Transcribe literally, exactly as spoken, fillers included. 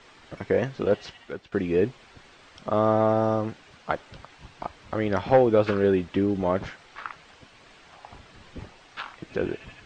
Okay, so that's that's pretty good. Um, I, I mean, a hoe doesn't really do much. It does it.